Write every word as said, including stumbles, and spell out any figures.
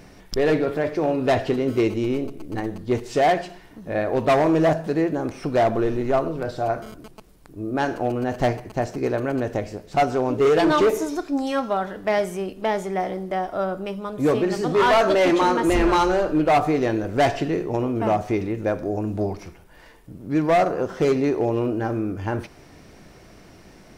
Belə götürək ki, onun vəkilin dediyinlə getsək, e, o davam elətdirir, nə su qəbul edir yalnız və s. Mən onu nə tə təsdiq eləmirəm, nə təqsir. Sadəcə onu deyirəm ki... İnamsızlıq niyə var bəzi, bəzilərində ə, Mehman Hüseynov? Yox, bilirsiniz, bir var mehman, mehmanı müdafiə eləyənlər, vəkili onu müdafiə eləyir və bu onun borcudur. Bir var xeyli onun həm, həm